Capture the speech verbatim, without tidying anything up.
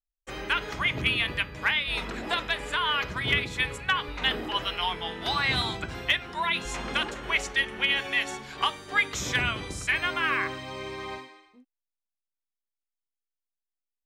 The creepy and depraved, the bizarre creations not meant for the normal world. Embrace the twisted weirdness of Freak Show Cinema!